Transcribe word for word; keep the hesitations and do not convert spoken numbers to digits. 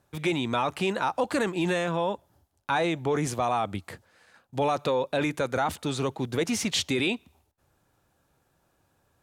Evgenij Malkin a okrem iného aj Boris Valábik. Bola to elita draftu z roku dvetisícštyri.